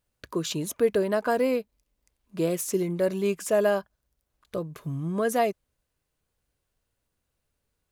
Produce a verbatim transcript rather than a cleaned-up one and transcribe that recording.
कशींच पेटयनाका रे. Gas cylinder leak जाला, तो भुम्म जायत.